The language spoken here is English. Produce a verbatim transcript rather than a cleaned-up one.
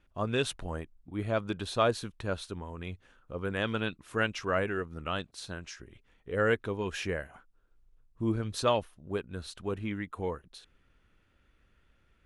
On this point, we have the decisive testimony of an eminent French writer of the ninth century, Eric of Auxerre, who himself witnessed what he records.